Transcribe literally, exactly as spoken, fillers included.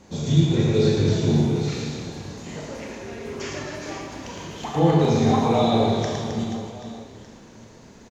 Vidas das pessoas. Portas de entrada